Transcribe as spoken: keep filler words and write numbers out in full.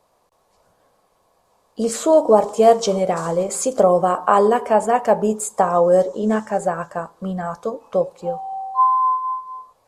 Il suo quartier generale si trova all'Akasaka Beats Tower in Akasaka, Minato, Tokyo.